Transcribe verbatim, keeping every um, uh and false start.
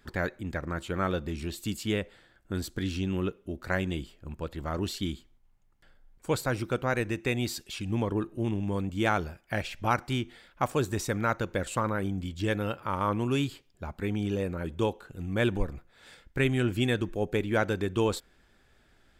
Curtea Internațională de Justiție în sprijinul Ucrainei împotriva Rusiei. Fosta jucătoare de tenis și numărul unu mondial, Ash Barty, a fost desemnată persoana indigenă a anului la premiile Naidoc în Melbourne. Premiul vine după o perioadă de două